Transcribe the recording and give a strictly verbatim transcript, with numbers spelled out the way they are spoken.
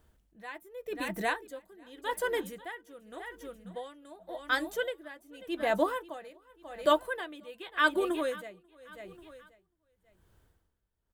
রাজনীতিবিদরা যখন নির্বাচনে জেতার জন্য বর্ণ ও আঞ্চলিক রাজনীতি ব্যবহার করেন তখন আমি রেগে আগুন হয়ে যাই।